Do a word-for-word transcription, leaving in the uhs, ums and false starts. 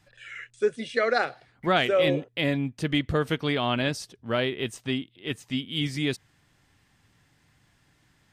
since he showed up. Right. So, and and to be perfectly honest, right, it's the it's the easiest